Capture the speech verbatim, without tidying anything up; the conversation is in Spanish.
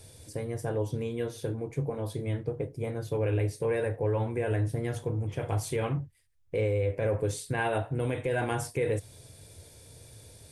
Enseñas a los niños el mucho conocimiento que tienes sobre la historia de Colombia, la enseñas con mucha pasión, eh, pero pues nada, no me queda más que decir.